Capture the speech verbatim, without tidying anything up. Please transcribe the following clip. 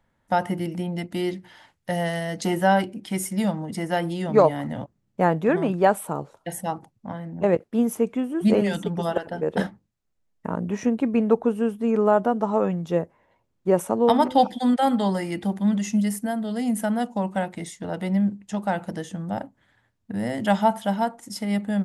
İspat edildiğinde bir e, ceza kesiliyor mu? Ceza yiyor mu Yok. yani o? Yani diyorum ya, Hı, yasal. yasal. Aynen. Evet, Bilmiyordum bu bin sekiz yüz elli sekizden arada. beri. Yani düşün ki bin dokuz yüzlü yıllardan daha önce yasal Ama olmuş. toplumdan dolayı, toplumun düşüncesinden dolayı insanlar korkarak yaşıyorlar. Benim çok arkadaşım var ve rahat rahat şey yapıyor